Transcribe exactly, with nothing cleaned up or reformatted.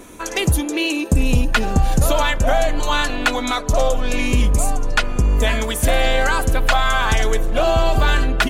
Into me, so I burn one with my colleagues. Then we say Rastafari with love and peace.